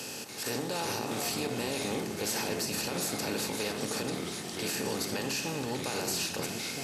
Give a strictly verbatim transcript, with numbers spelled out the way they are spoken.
Rinder haben vier Mägen, weshalb sie Pflanzenteile verwerten können, die für uns Menschen nur Ballast steuern.